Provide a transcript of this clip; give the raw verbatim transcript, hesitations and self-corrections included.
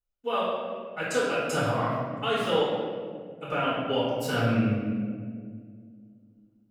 Well, I took that to heart. I thought about what, um